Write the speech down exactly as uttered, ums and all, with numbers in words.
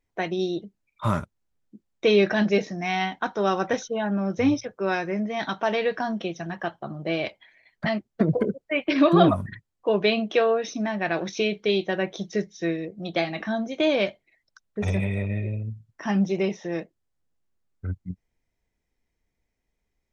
たりはい。っていう感じですね。あとは私、あの、前職は全然アパレル関係じゃなかったので、なんかそこについても、そうなんだ。こう勉強しながら教えていただきつつ、みたいな感じで進むええ感じです。ー。